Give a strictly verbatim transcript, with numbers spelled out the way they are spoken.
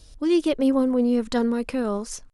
Will you get me one when you have done my curls?